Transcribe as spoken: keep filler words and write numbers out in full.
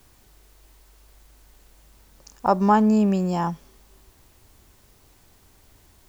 обмани меня